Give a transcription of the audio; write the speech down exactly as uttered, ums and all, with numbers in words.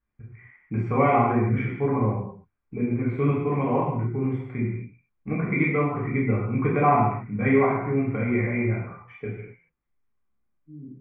للسواقه العاديه مش الفورمولا واحد، لان دركسيون الفورمولا واحد بيكون مستطيل. ممكن تجيب ده، ممكن تجيب ده، ممكن تلعب باي واحد فيهم في اي اي لعبه، مش تفرق.